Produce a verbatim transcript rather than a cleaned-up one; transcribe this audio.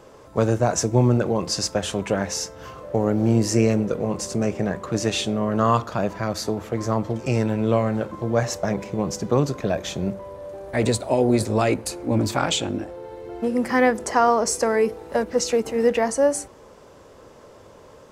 Whether that's a woman that wants a special dress, or a museum that wants to make an acquisition, or an archive house, or for example, Ian and Lauren at the West Bank who wants to build a collection. I just always liked women's fashion. You can kind of tell a story of history through the dresses.